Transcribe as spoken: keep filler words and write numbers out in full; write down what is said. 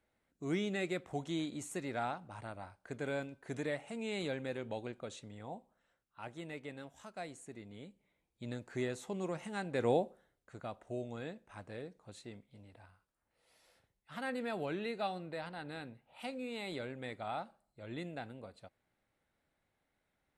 의인에게 복이 있으리라 말하라. 그들은 그들의 행위의 열매를 먹을 것이며 악인에게는 화가 있으리니 이는 그의 손으로 행한 대로 그가 보응을 받을 것임이니라. 하나님의 원리 가운데 하나는 행위의 열매가 열린다는 거죠.